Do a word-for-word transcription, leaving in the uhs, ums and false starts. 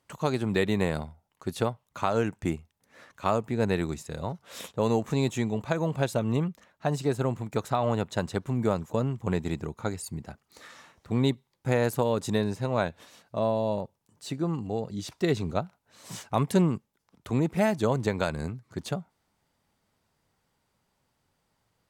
촉촉하게 좀 내리네요. 그렇죠? 가을비. 가을비가 내리고 있어요. 자, 오늘 오프닝의 주인공 팔공팔삼 님 한식의 새로운 품격 상원 협찬 제품 교환권 보내드리도록 하겠습니다. 독립해서 지내는 생활 어, 지금 뭐 이십 대이신가? 아무튼 독립해야죠. 언젠가는. 그렇죠?